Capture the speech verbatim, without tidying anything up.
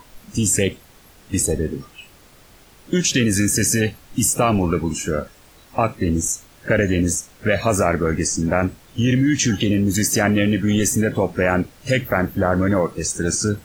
Dilsek bir sebebi var. Üç denizin sesi İstanbul'da buluşuyor. Akdeniz, Karadeniz ve Hazar bölgesinden yirmi üç ülkenin müzisyenlerini bünyesinde toplayan Tekfen Filarmoni Orkestrası